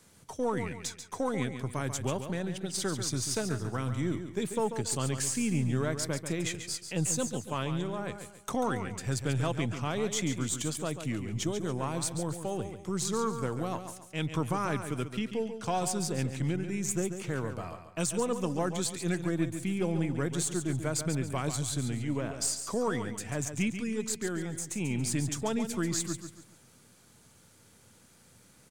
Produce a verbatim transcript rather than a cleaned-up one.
Corient. Corient provides wealth management services centered around you. They focus on exceeding your expectations and simplifying your life. Corient has been helping high achievers just like you enjoy their lives more fully, preserve their wealth, and provide for the people, causes, and communities they care about. As one of the largest integrated fee-only registered investment advisors in the U S, Corient has deeply experienced teams in twenty-three strategic